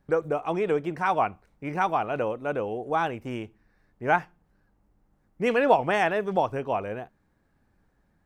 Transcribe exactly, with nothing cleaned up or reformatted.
เดี๋ยวเดี๋ยวเอางี้เดี๋ยวไปกินข้าวก่อนกินข้าวก่อนแล้วเดี๋ยวแล้วเดี๋ยวว่างอีกทีดีปะนี่ไม่ได้บอกแม่นะไปบอกเธอก่อนเลยเนี่ย